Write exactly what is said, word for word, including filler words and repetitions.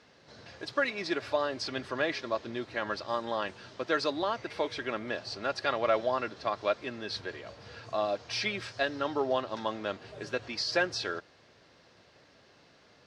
It's pretty easy to find some information about the new cameras online, but there's a lot that folks are going to miss, and that's kind of what I wanted to talk about in this video. Uh, chief and number one among them is that the sensor